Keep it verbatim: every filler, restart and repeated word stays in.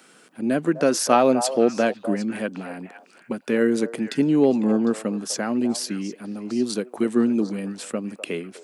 And never does silence hold that grim headland, but there is a continual murmur from the sounding sea and the leaves that quiver in the winds from the cave.